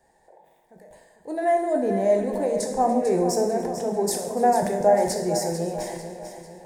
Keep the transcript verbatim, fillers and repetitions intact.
ဦးနန်းနိုင်တို့အနေနဲ့လူခွေချိုးဖောက်မှုတွေကိုစုံစမ်းထုတ်ဖော်ဖို့ခုနကပြောသွားတဲ့အချက်တွေဆိုရင်